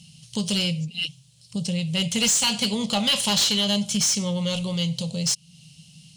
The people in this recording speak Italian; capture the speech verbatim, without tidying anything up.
Potrebbe, potrebbe. È interessante, comunque a me affascina tantissimo come argomento questo.